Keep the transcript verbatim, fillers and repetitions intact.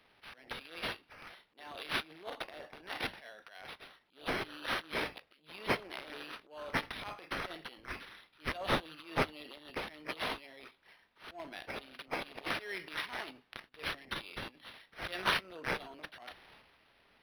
regulations. Now, if you look at the next paragraph, you'll see he's using a, well, it's a topic sentence. He's also using it in a transitionary format. So you can see the theory behind differentiation stems from the zone of